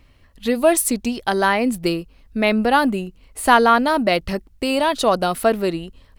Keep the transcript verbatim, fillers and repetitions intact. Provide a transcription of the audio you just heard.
river city alliance ਦੇ ਮੈਂਬਰਾਂ ਦੀ ਸਾਲਾਨਾ ਬੈਠਕ ਤੇਰਾਂ ਚੌਦਾਂ ਫਰਵਰੀ